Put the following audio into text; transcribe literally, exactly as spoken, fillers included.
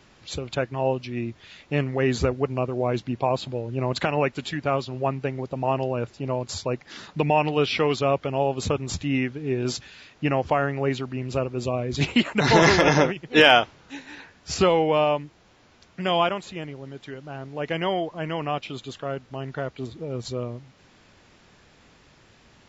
of technology in ways that wouldn't otherwise be possible. You know, it's kind of like the two thousand one thing with the monolith. You know, it's like the monolith shows up and all of a sudden Steve is, you know, firing laser beams out of his eyes. You know? I mean, yeah. So, um, no, I don't see any limit to it, man. Like, I know, I know Notch has described Minecraft as, as uh,